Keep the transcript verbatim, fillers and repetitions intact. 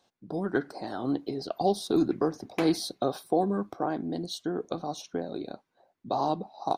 Bordertown is also the birthplace of former Prime Minister of Australia, Bob Hawke.